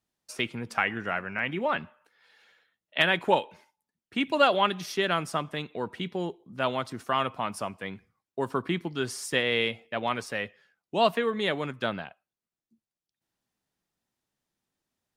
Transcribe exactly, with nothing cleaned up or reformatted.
taking the Tiger Driver ninety-one. And I quote, people that wanted to shit on something, or people that want to frown upon something, or for people to say, that want to say, well, if it were me, I wouldn't have done that.